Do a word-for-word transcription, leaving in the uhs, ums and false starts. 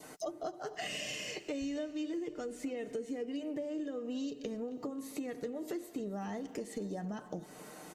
He ido a miles de conciertos y a Green Day lo vi en un concierto, en un festival que se llama O.